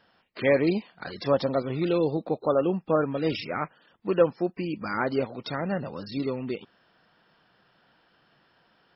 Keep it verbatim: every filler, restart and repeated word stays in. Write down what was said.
Kerry alitoa tangazo hilo huko Kuala Lumpur, Malaysia, muda mfupi baada ya kukutana na waziri wa mambo